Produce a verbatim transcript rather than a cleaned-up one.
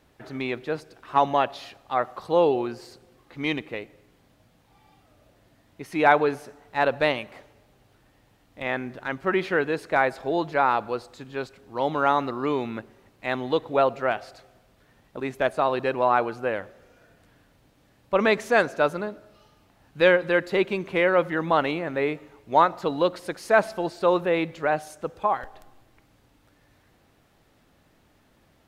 to me of just how much our clothes communicate. You see, I was at a bank, and I'm pretty sure this guy's whole job was to just roam around the room and look well-dressed. At least that's all he did while I was there. But it makes sense, doesn't it? They're, they're taking care of your money, and they want to look successful, so they dress the part.